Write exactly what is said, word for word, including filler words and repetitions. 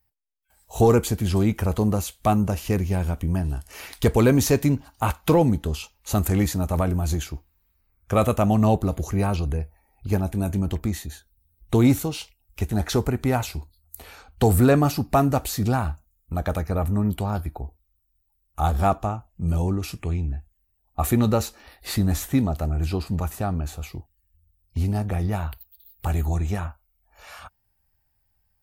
Χόρεψε τη ζωή κρατώντας πάντα χέρια αγαπημένα και πολέμησέ την ατρόμητος σαν θελήσει να τα βάλει μαζί σου. Κράτα τα μόνα όπλα που χρειάζονται για να την αντιμετωπίσεις. Το ήθος και την αξιοπρέπειά σου. Το βλέμμα σου πάντα ψηλά να κατακεραυνώνει το άδικο. Αγάπα με όλο σου το είναι, αφήνοντας συναισθήματα να ριζώσουν βαθιά μέσα σου. Γίνε αγκαλιά, παρηγοριά.